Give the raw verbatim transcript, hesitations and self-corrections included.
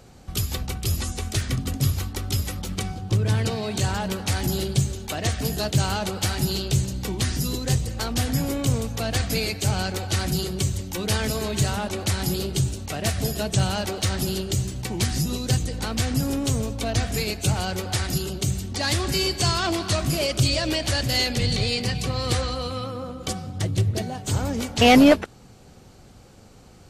पुराणो यारो आनी परतु गदारो आनी खूबसूरत अमनु पर बेकारो आनी पुराणो यारो आनी परतु गदारो आनी खूबसूरत अमनु पर बेकारो आनी जायूं दीता हूं तोखे जिया में तदे मिली न तो अजकल आहे